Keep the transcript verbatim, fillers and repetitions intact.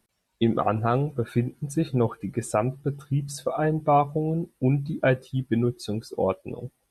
Im Anhang befinden sich noch die Gesamtbetriebsvereinbarungen und die I T-Benutzungsordnung.